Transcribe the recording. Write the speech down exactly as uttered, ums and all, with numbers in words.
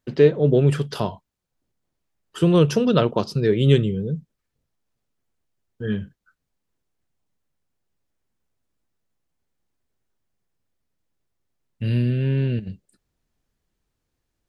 때, 어, 몸이 좋다. 그 정도는 충분히 나올 것 같은데요, 이 년이면은? 네. 음,